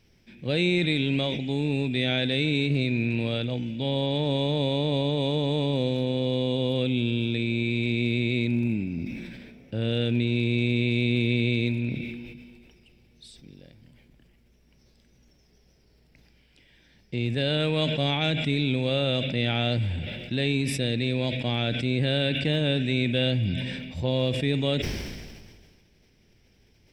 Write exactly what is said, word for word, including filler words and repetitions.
غير المغضوب عليهم ولا الضالين آمين. بسم الله إذا وقعت الواقعة ليس لوقعتها كاذبة خافضة